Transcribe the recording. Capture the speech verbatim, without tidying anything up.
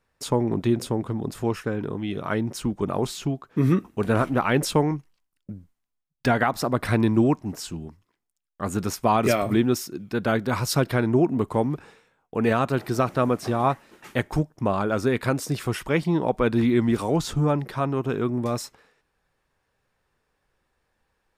Song und den Song können wir uns vorstellen, irgendwie Einzug und Auszug. Mhm. Und dann hatten wir einen Song, da gab es aber keine Noten zu. Also das war das ja. Problem, dass, da, da hast du halt keine Noten bekommen. Und er hat halt gesagt damals, ja, er guckt mal. Also er kann es nicht versprechen, ob er die irgendwie raushören kann oder irgendwas.